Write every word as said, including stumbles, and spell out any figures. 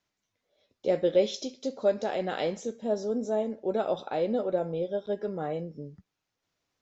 Der Berechtigte konnte eine Einzelperson sein oder auch eine oder mehrere Gemeinden.